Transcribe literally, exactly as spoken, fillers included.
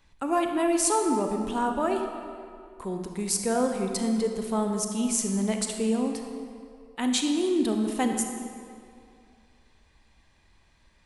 "A right merry song, Robin Ploughboy," called the goose girl who tended the farmer's geese in the next field, and she leaned on the fence.